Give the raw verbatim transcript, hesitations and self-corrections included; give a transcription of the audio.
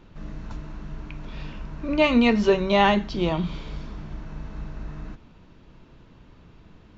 У меня нет занятия